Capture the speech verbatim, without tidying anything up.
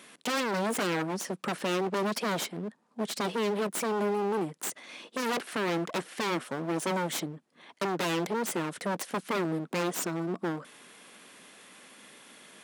During these hours of profound meditation, which to him had seemed only minutes, he had formed a fearful resolution, and bound himself to its fulfilment by a solemn oath.